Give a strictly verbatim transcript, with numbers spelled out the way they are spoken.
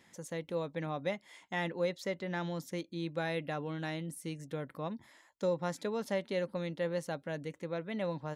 সাইটটি ওপেন হবে অ্যান্ড ওয়েবসাইটের নাম হচ্ছে E by double nine six dot com. তো ফার্স্ট অফ অল সাইটটি এরকম ইন্টারফেস আপনারা দেখতে পারবেন এবং